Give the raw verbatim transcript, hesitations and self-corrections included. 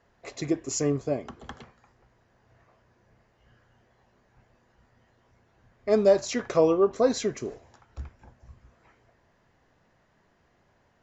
to get the same thing. And that's your color replacer tool.